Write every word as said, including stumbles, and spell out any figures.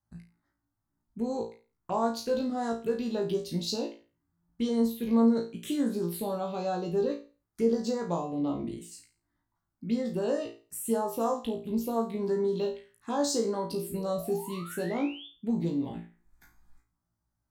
Bu ağaçların hayatlarıyla geçmişe, bir enstrümanı iki yüz yıl sonra hayal ederek geleceğe bağlanan bir iş. Bir de siyasal, toplumsal gündemiyle her şeyin ortasından sesi yükselen bugün var.